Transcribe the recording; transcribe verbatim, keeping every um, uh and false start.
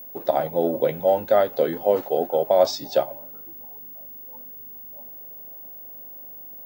大澳永安街對開嗰個巴士站